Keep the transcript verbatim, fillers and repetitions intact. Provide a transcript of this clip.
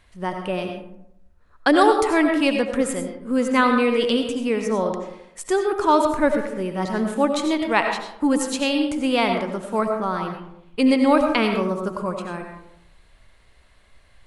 that gay. An old turnkey of the prison, who is now nearly eighty years old, still recalls perfectly that unfortunate wretch who was chained to the end of the fourth line, in the north angle of the courtyard.